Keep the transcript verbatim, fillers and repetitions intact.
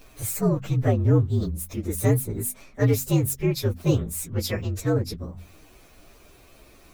The soul can by no means, through the senses, understand spiritual things which are intelligible.